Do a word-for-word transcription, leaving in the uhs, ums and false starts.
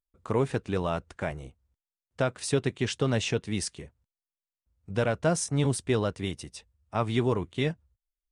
Кровь отлила от тканей. Так все-таки что насчет виски? Доротас не успел ответить, а в его руке